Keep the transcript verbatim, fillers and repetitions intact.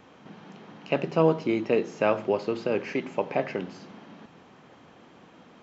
Capitol Theatre itself was also a treat for patrons